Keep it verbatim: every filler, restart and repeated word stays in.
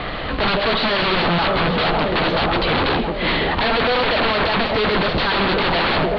but unfortunately we have not been selected for this opportunity. I was a little bit more devastated this time because I had